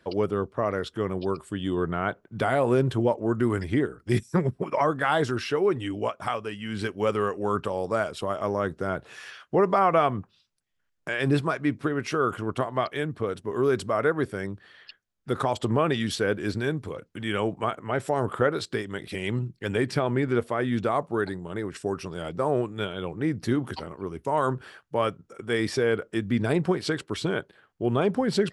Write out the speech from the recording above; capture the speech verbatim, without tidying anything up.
whether a product's going to work for you or not. Dial into what we're doing here. Our guys are showing you what how they use it, whether it worked, all that. So I, I like that. What about um? And this might be premature because we're talking about inputs, but really it's about everything. The cost of money, you said, is an input. You know, my, my farm credit statement came and they tell me that if I used operating money, which fortunately I don't, and I don't need to because I don't really farm, but they said it'd be nine point six percent. Well, nine point six